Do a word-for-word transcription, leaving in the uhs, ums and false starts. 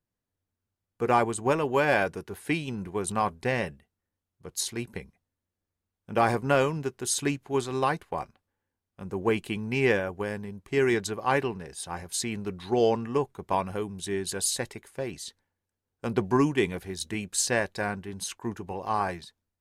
But I was well aware that the fiend was not dead, but sleeping, and I have known that the sleep was a light one, and the waking near, when in periods of idleness I have seen the drawn look upon Holmes's ascetic face, and the brooding of his deep-set and inscrutable eyes.